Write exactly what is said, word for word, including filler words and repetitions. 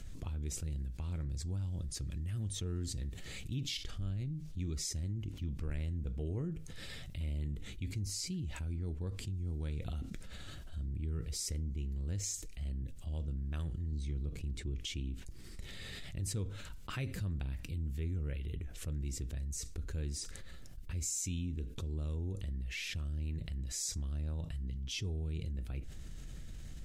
obviously in the bottom as well, and some announcers. And each time you ascend, you brand the board, and you can see how you're working your way up um, your ascending list and all the mountains you're looking to achieve. And so I come back invigorated from these events because I see the glow and the shine and the smile and the joy and the vitality